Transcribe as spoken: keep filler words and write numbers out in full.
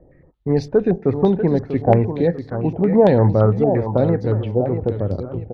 Niestety stosunki meksykańskie utrudniają bardzo dostanie prawdziwego preparatu.